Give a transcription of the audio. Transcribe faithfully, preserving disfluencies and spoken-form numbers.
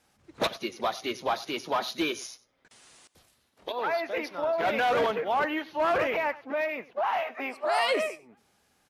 Watch this, watch this, watch this, watch this. Oh, why is he floating? Got another one. Why are you floating? Look at Space. Why is he floating?